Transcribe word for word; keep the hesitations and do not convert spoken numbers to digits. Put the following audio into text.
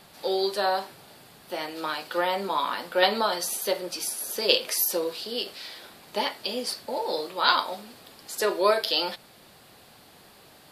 older than my grandma, and grandma is seventy-six, so he, that is old. Wow, still working.